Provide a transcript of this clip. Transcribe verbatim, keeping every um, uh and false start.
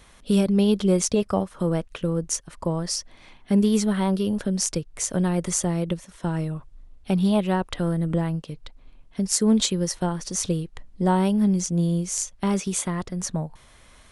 He had made Liz take off her wet clothes, of course, and these were hanging from sticks on either side of the fire, and he had wrapped her in a blanket, and soon she was fast asleep, lying on his knees as he sat and smoked.